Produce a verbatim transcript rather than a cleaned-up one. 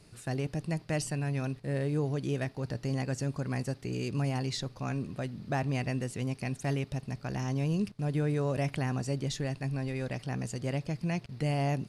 Felléphetnek. Persze nagyon jó, hogy évek óta tényleg az önkormányzati majálisokon, vagy bármilyen rendezvényeken felléphetnek a lányaink. Nagyon jó reklám az Egyesületnek, nagyon jó reklám ez a gyerekeknek, de